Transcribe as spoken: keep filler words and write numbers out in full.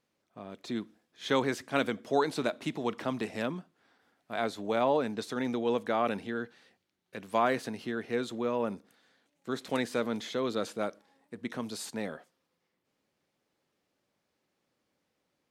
uh, to show his kind of importance so that people would come to him uh, as well in discerning the will of God and hear advice and hear his will. And verse twenty-seven shows us that it becomes a snare.